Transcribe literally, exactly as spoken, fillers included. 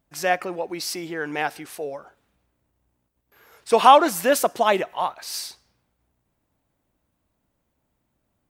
Exactly what we see here in Matthew four. So how does this apply to us?